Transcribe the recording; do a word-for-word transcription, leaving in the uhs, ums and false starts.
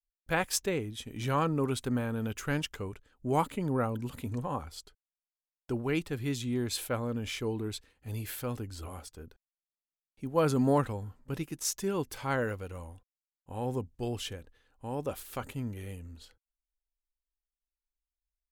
Backstage, Jean noticed a man in a trench coat walking around looking lost. The weight of his years fell on his shoulders, and he felt exhausted. He was immortal, but he could still tire of it all. All the bullshit, all the fucking games.